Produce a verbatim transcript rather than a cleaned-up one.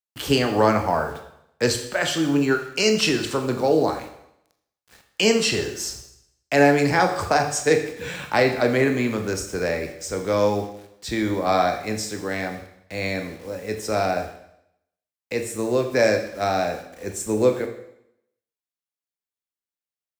can't run hard, especially when you're inches from the goal line. Inches. And I mean, how classic. I, I made a meme of this today. So go to uh, Instagram, and it's uh, it's the look that uh, it's the look of